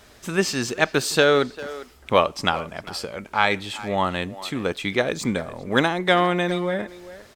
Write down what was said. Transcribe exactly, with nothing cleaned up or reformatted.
So this is episode... Well, it's not an episode. I just wanted to let you guys know we're not going anywhere.